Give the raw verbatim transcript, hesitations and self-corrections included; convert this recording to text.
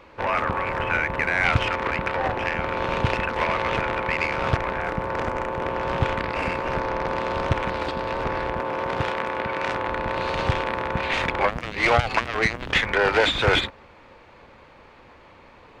A lot of room to get out. Somebody called him. He said, well, I wasn't at the meeting. I don't know what happened. Mm. Well, do you want my reaction to this? Uh,